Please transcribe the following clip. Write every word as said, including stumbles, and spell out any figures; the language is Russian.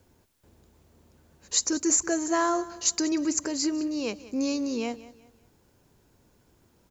что ты сказал что нибудь скажи мне не не